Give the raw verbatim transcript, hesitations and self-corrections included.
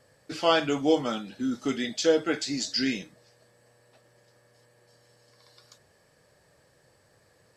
to find a woman who could interpret his dream.